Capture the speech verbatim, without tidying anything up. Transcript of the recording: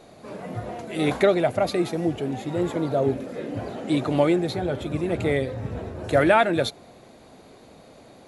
Eh, creo que la frase dice mucho, ni silencio ni tabú. Y como bien decían los chiquitines que, que hablaron, las